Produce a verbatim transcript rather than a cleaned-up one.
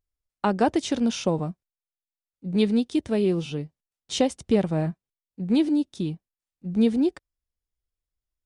Агата Чернышова. Дневники твоей лжи. Часть первая. Дневники. Дневник